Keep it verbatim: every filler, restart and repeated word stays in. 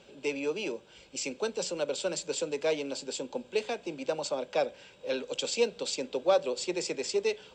de Biobío. Y si encuentras a una persona en situación de calle, en una situación compleja, te invitamos a marcar el ochocientos, ciento cuatro, setecientos setenta y siete